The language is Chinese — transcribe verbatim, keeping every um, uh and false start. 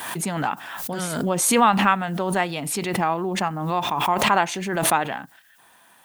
境的。我、嗯、我希望他们都在演戏这条路上能够好好踏踏实实的发展。